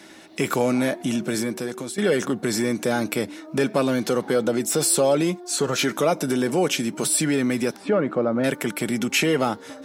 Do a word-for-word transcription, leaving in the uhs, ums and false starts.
e con il Presidente del Consiglio e il Presidente anche del Parlamento Europeo David Sassoli. Sono circolate delle voci di possibili mediazioni con la Merkel che riduceva